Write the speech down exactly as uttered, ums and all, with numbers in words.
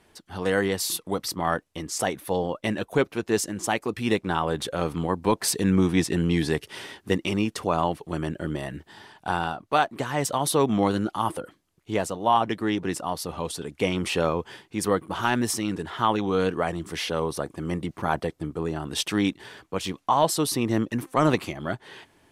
hilarious, whip-smart, insightful, and equipped with this encyclopedic knowledge of more books and movies and music than any twelve women or men. Uh, but Guy is also more than an author. He has a law degree, but he's also hosted a game show. He's worked behind the scenes in Hollywood, writing for shows like The Mindy Project and Billy on the Street. But you've also seen him in front of the camera.